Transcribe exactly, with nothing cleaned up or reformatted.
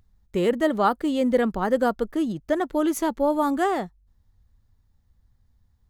தேர்தல் வாக்கு இயந்திரம் பாதுகாப்புக்கு இத்தன போலீஸா போவாங்க?